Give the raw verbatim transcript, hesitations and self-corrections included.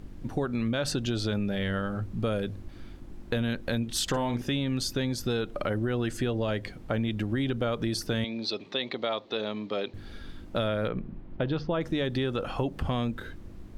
important messages in there, but and and strong themes, things that I really feel like I need to read about these things and think about them. But uh, I just like the idea that Hope Punk